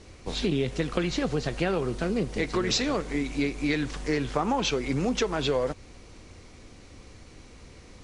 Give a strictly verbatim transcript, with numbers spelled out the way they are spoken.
Sí, este, el Coliseo fue saqueado brutalmente. El Coliseo y, y, y el, el famoso y mucho mayor